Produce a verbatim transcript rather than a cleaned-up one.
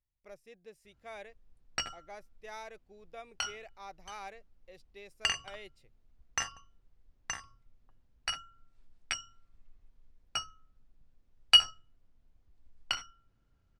प्रसिद्ध शिखर अगस्त्यारकूदम केर आधार स्टेशन अछि।